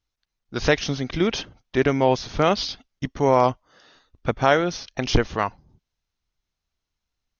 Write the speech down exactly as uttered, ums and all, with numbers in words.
The sections include Didymos the First, Ipuwer, Papyrus, and Shiphrah.